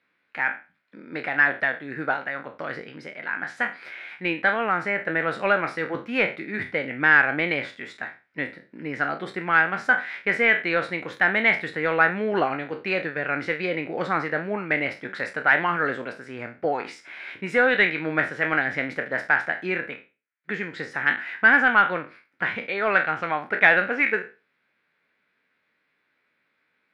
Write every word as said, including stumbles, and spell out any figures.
mikä näyttäytyy hyvältä jonkun toisen ihmisen elämässä. Niin tavallaan se, että meillä olisi olemassa joku tietty yhteinen määrä menestystä nyt niin sanotusti maailmassa. Ja se, että jos niinku sitä menestystä jollain muulla on jonkun tietyn verran, niin se vie niinku osan siitä mun menestyksestä tai mahdollisuudesta siihen pois. Niin se on jotenkin mun mielestä semmoinen asia, mistä pitäisi päästä irti. Kysymyksessähän vähän sama kuin, tai ei ollenkaan sama, mutta käytänpä siitä